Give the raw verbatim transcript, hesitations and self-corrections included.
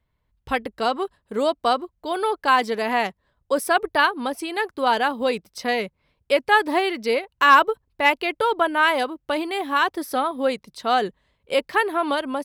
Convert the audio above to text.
फटकब, रोपब कोनो काज रहय, ओ सबटा मशीनक द्वारा होइत छै, एतय धरि जे आब पैकेटो बनायब पहिने हाथसँ होइत छल, एखन हमर